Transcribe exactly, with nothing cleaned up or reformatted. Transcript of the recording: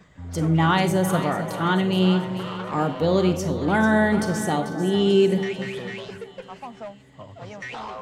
denies us of our autonomy, our ability to learn, to self-lead.